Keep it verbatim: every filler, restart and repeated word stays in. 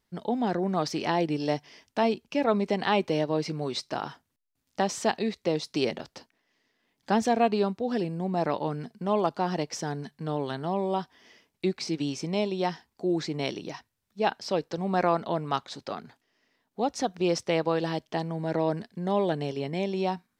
oma runosi äidille tai kerro, miten äitejä voisi muistaa. Tässä yhteystiedot. Kansanradion puhelinnumero on nolla kahdeksan nolla nolla yksi viisi neljä kuusi neljä ja soittonumeroon on maksuton. WhatsApp-viestejä voi lähettää numeroon nolla neljä neljä